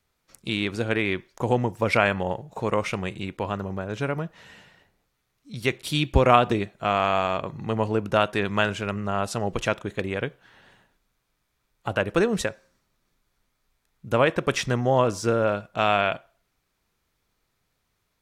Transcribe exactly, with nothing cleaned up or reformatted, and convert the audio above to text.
І взагалі, кого ми вважаємо хорошими і поганими менеджерами. Які поради а, ми могли б дати менеджерам на самому початку їх кар'єри? А далі подивимося. Давайте почнемо з а,